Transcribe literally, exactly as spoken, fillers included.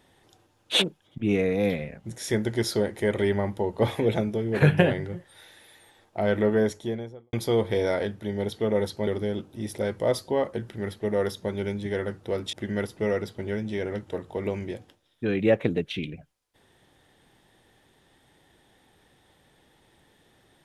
Bien. Es que siento que, sue- que rima un poco, volando y volando vengo. A ver, lo que es, ¿quién es Alonso de Ojeda? El primer explorador español de la Isla de Pascua, el primer explorador español en llegar al actual Chile, el primer explorador español en llegar al actual Colombia. Yo diría que el de Chile.